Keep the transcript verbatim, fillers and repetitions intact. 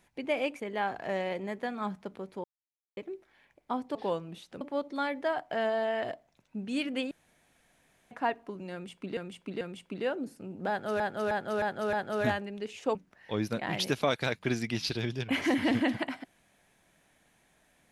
Bir de ekstra e, neden ahtapot oldu derim. Ahtapot olmuştum. Ahtapotlarda e, bir değil kalp bulunuyormuş, biliyormuş, biliyormuş, biliyor musun? Ben öğren, öğren, öğren, öğren, öğrendiğimde şok. O yüzden üç Yani defa kalp krizi geçirebilir misin?